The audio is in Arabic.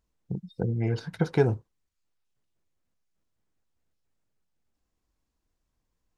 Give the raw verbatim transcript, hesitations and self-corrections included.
بس هي الفكرة في كده.